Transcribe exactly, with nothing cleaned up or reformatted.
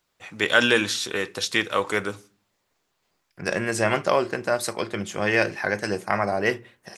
بيقلل الش- التشتيت او كده. لان زي ما انت قلت، انت نفسك قلت من شويه الحاجات اللي اتعمل عليه